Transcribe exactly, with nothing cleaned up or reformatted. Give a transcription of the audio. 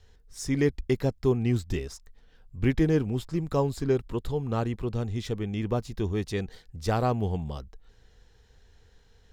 সিলেট একাত্তর news desk, ব্রিটেনের মুসলিম কাউন্সিলের প্রথম নারী প্রধান হিসেবে নির্বাচিত হয়েছেন জারা মোহাম্মদ